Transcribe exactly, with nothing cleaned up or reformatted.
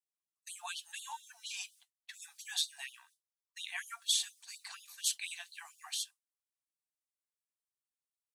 There was no need to imprison them. The Arabs simply confiscated their horses.